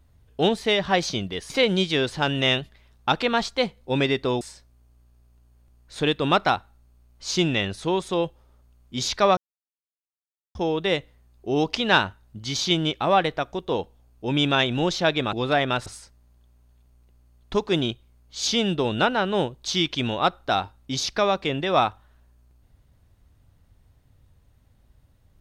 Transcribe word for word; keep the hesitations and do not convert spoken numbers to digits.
音声配信です。にせんにじゅうさんねん明けましておめでとう。それとまた新年早々、石川県で大きな地震に遭われたことをお見舞い申し上げまございます。特に震度ななの地域もあった石川県では